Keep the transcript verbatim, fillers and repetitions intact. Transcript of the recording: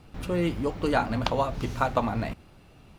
ช่วยยกตัวอย่างได้ไหมครับว่าผิดพลาดประมาณไหน